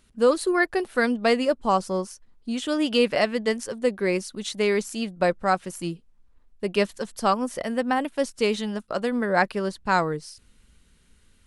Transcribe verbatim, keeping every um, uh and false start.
Those who were confirmed by the apostles usually gave evidence of the grace which they received by prophecy, the gift of tongues, and the manifestation of other miraculous powers.